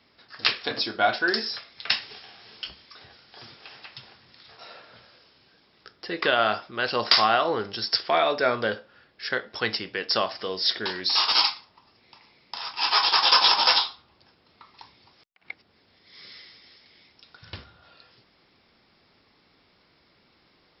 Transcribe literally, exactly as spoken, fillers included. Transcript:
It fits your batteries. Take a metal file and just file down the sharp pointy bits off those screws.